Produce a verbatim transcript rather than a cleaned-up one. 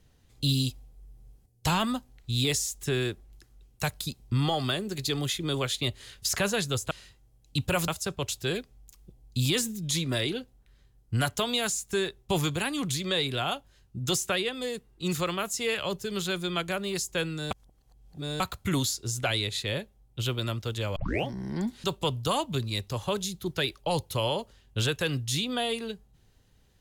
I tam jest taki moment, gdzie musimy właśnie wskazać dostawcę i prawdawcę poczty. Jest Gmail, natomiast po wybraniu Gmaila dostajemy informację o tym, że wymagany jest ten Pak Plus, zdaje się, żeby nam to działało. Mm. To podobnie to chodzi tutaj o to, że ten Gmail